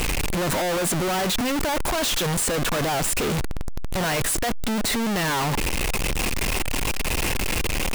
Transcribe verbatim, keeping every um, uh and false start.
"You have always obliged me without question," said Twardowski, "and I expect you to now."